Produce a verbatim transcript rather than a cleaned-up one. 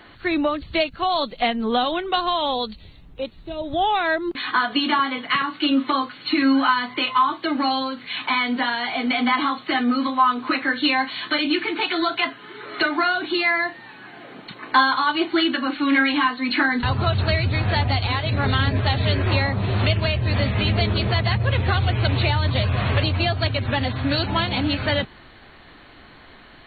cream won't stay cold, and lo and behold, it's so warm. Uh, V DOT is asking folks to uh, stay off the roads, and, uh, and and that helps them move along quicker here. But if you can take a look at the road here, uh, obviously the buffoonery has returned. Now, Coach Larry Drew said that adding Ramon Sessions here midway through the season, he said that could have come with some challenges, but he feels like it's been a smooth one, and he said it's